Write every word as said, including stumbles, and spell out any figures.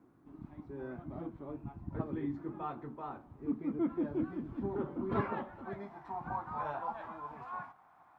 Yeah, I hope so. Hopefully he's good bad, good bad. He'll be the, yeah, we need to talk, we need to, we need to talk more about yeah.